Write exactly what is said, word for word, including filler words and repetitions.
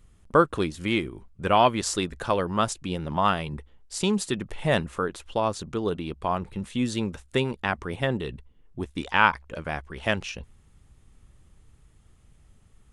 Berkeley's view, that obviously the color must be in the mind, seems to depend for its plausibility upon confusing the thing apprehended with the act of apprehension.